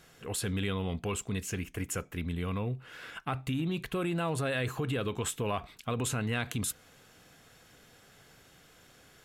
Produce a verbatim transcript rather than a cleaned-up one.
osem miliónovom Poľsku necelých tridsaťtri miliónov. A tými, ktorí naozaj aj chodia do kostola alebo sa nejakým